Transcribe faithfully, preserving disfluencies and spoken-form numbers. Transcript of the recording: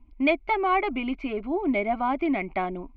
నెత్తమాడ బిలిచేవు నెరవాది నంటాను.